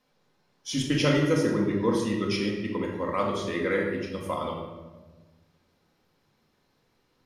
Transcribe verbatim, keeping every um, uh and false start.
Si specializza seguendo i corsi di docenti come Corrado Segre e Gino Fano.